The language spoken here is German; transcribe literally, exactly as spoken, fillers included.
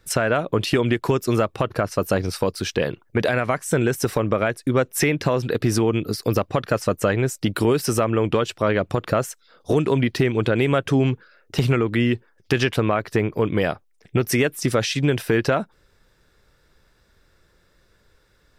Insider und hier, um dir kurz unser Podcast-Verzeichnis vorzustellen. Mit einer wachsenden Liste von bereits über zehntausend Episoden ist unser Podcast-Verzeichnis die größte Sammlung deutschsprachiger Podcasts rund um die Themen Unternehmertum, Technologie, Digital Marketing und mehr. Nutze jetzt die verschiedenen Filter